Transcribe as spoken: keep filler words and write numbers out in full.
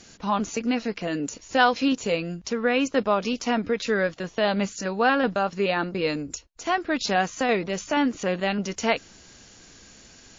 upon significant self-heating, to raise the body temperature of the thermistor well above the ambient temperature so the sensor then detects